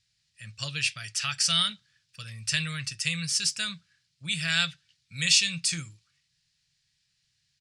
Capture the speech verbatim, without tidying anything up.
and published by Toxon for the Nintendo Entertainment System, we have Mission two.